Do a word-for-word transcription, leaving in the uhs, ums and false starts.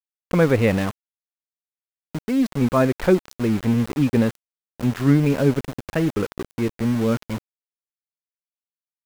Come over here now. He seized me by the coat sleeve in his eagerness and drew me over to the table at which he had been working.